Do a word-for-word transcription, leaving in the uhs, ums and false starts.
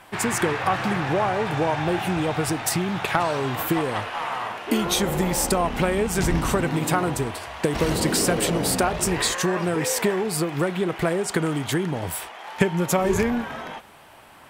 Fighters go utterly wild while making the opposite team cower in fear. Each of these star players is incredibly talented. They boast exceptional stats and extraordinary skills that regular players can only dream of. Hypnotizing?